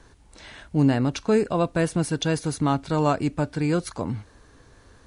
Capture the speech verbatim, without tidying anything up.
U Nemačkoj ova pesma se često smatrala i patriotskom.